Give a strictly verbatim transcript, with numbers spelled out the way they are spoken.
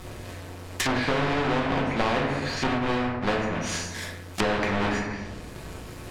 To show you one of life's simple lessons. Walk with